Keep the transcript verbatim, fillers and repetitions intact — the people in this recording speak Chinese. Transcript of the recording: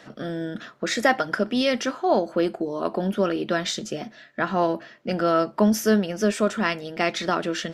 嗯，我是在本科毕业之后回国工作了一段时间，然后那个公司名字说出来你应该知道，就是